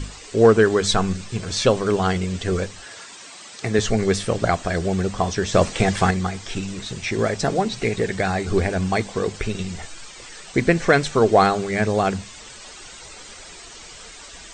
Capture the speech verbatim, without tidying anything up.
or there was some, you know, silver lining to it. And this one was filled out by a woman who calls herself Can't Find My Keys. And she writes, I once dated a guy who had a micro-peen. We'd been friends for a while, and we had a lot of